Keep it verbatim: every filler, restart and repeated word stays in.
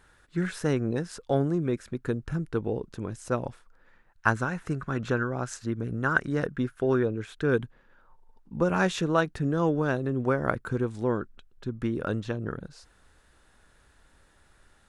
Your saying this only makes me contemptible to myself, as I think my generosity may not yet be fully understood, but I should like to know when and where I could have learnt to be ungenerous.